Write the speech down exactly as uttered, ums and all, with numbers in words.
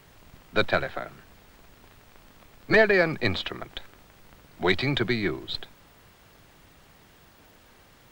The telephone. Merely an instrument, waiting to be used.